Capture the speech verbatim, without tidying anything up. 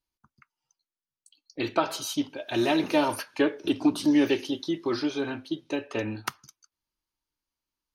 Elle participe à l'Algarve Cup et continue avec l'équipe aux Jeux olympiques d'Athènes.